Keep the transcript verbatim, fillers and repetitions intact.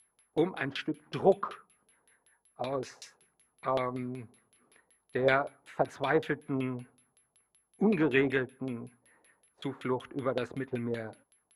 um ein Stück Druck aus ähm, der verzweifelten, ungeregelten Zuflucht über das Mittelmeer